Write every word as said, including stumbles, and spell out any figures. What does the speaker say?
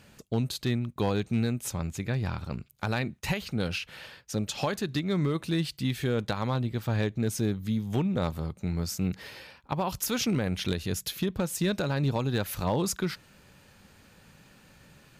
und den goldenen zwanziger Jahren. Allein technisch sind heute Dinge möglich, die für damalige Verhältnisse wie Wunder wirken müssen. Aber auch zwischenmenschlich ist viel passiert. Allein die Rolle der Frau ist gestört.